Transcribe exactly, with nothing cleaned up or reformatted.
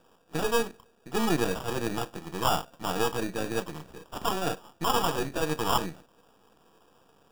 それで人類で食べれるよってことは、まあ、お分かりいただけたと思って、あとはね、今までいただけてない。